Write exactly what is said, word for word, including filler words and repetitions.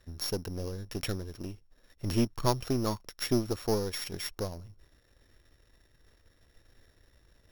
said the miller, determinedly, and he promptly knocked two of the foresters sprawling.